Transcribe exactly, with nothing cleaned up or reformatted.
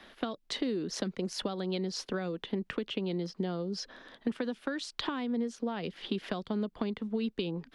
felt, too, something swelling in his throat and twitching in his nose, and for the first time in his life he felt on the point of weeping.